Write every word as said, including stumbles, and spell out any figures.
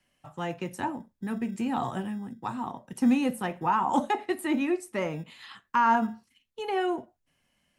Like it's, "Oh, no big deal." And I'm like, "Wow." To me, it's like, "Wow." It's a huge thing. Um, you know